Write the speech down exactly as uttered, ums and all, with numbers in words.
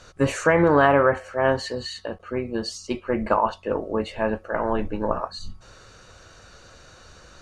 This framing letter references a previous secret gospel which has apparently been lost.